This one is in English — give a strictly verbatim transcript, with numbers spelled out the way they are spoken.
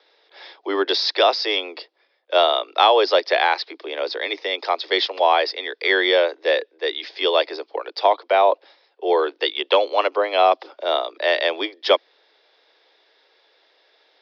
we were discussing, um, I always like to ask people, you know, is there anything conservation-wise in your area that, that you feel like is important to talk about or that you don't want to bring up? Um, and, and we jumped